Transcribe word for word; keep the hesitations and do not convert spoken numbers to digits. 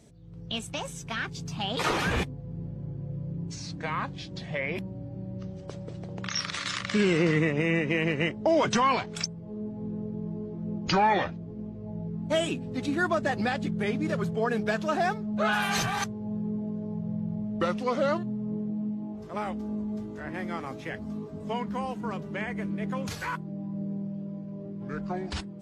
Is this Scotch tape? Scotch tape? Oh, a Dalek! Dalek! Hey, did you hear about that magic baby that was born in Bethlehem? Bethlehem? Hello. Uh, hang on, I'll check. Phone call for a bag of nickels? Nickels?